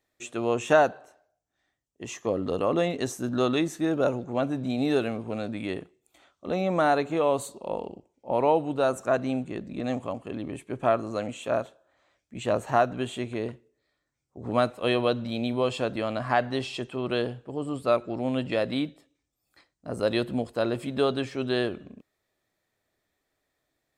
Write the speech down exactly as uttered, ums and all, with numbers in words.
داشته باشد اشکال داره. حالا این استدلالی است که بر حکومت دینی داره میکنه دیگه. حالا این معرکه آس... آرا بود از قدیم که دیگه نمیخوام خیلی بهش بپردازم، این شرح بیش از حد بشه که حکومت آیا باید دینی باشد یا نه، حدش چطوره. به خصوص در قرون جدید نظریات مختلفی داده شده.